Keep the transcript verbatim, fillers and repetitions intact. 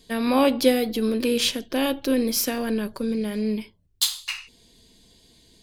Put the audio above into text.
na moja jumlisha tatu ni sawa na kumi na nne.